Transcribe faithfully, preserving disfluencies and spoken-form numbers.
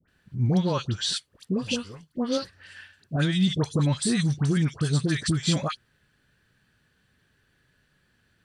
Bonjour à tous. Bonjour. Bonjour. Amélie, pour commencer, vous pouvez nous présenter l'exposition